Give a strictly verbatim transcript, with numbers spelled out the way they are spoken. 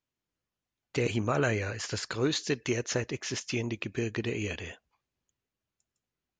Der Himalaya ist das größte derzeit existierende Gebirge der Erde.